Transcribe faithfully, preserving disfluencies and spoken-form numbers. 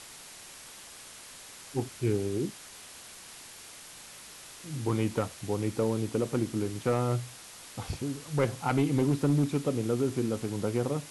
Ok. Bonita, bonita, bonita la película. Hay mucha... Bueno, a mí me gustan mucho también las de la Segunda Guerra.